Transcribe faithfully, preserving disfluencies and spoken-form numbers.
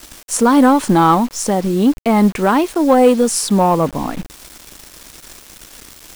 "Slide off now," said he, and drive away the smaller boy.